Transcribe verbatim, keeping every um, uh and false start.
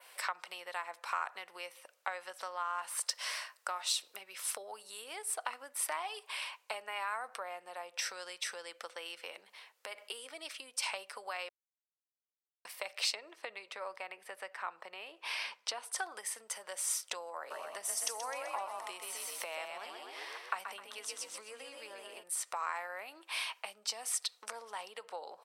company that I have partnered with over the last, gosh, maybe four years, I would say, and they are a brand that I truly, truly believe in. But even if you take away affection for NutraOrganics as a company, just to listen to the story, the story of this family, I think is really, really inspiring and just relatable.